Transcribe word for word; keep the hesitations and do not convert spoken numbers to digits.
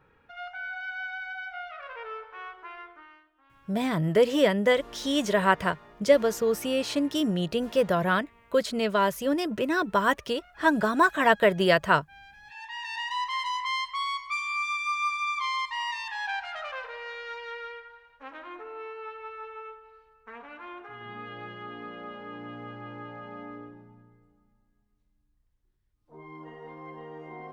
मैं अंदर ही अंदर खीज रहा था जब एसोसिएशन की मीटिंग के दौरान कुछ निवासियों ने बिना बात के हंगामा खड़ा कर दिया था।